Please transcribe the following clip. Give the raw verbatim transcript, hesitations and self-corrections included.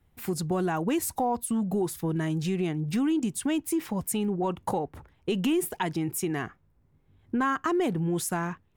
footballer wey score two goals for Nigeria during the twenty fourteen World Cup against Argentina. Na Ahmed Musa